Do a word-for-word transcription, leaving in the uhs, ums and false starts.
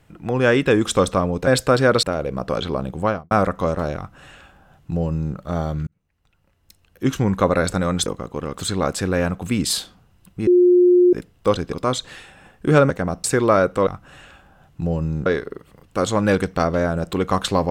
Mulla jäi itse yksitoista aamua taisi jäädä sitä, eli mä toin sillä niin kuin vajaa mäyräkoira, ja mun, äm, yksi mun kavereistani onnistui joka kurjoitu sillä että sillä ei jäänyt kuin viisi, viisi tosi tiukka. Taas yhdellä mekemät sillä että oli mun, taisi olla neljäkymmentä päivää jäänyt, että tuli kaksi lavaa